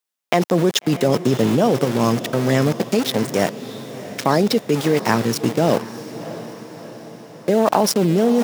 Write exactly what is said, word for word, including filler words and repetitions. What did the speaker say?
and for which we don't even know the long-term ramifications yet, trying to figure it out as we go. There are also millions